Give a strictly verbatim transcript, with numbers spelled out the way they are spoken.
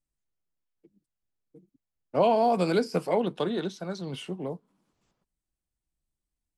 اه اه، ده انا لسه في اول الطريق، لسه نازل من الشغل اهو.